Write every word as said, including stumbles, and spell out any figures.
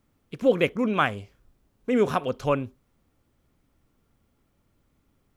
ไอ้พวกเด็กรุ่นใหม่ไม่มีความอดทน